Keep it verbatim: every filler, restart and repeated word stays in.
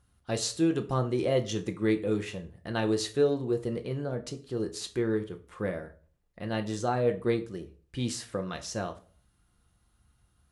I stood upon the edge of the great ocean, and I was filled with an inarticulate spirit of prayer, and I desired greatly peace from myself.